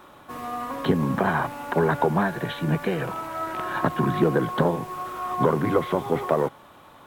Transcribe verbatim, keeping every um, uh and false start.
¿Quién va por la comadre si me queo? Aturdió del todo, golví los ojos para los